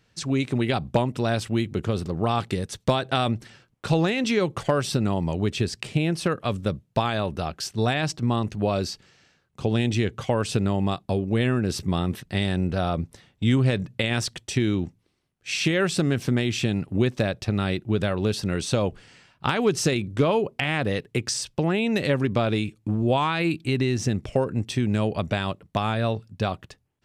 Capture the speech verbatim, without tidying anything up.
this week, and we got bumped last week because of the Rockets. But um, cholangiocarcinoma, which is cancer of the bile ducts, last month was Cholangiocarcinoma Awareness Month, and um, you had asked to share some information with that tonight with our listeners. So I would say go at it. Explain to everybody why it is important to know about bile duct